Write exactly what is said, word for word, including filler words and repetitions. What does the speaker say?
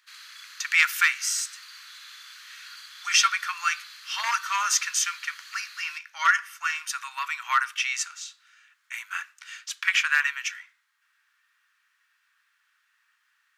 to be effaced. We shall become like Holocaust consumed completely in the ardent flames of the loving heart of Jesus. Amen. So picture that imagery.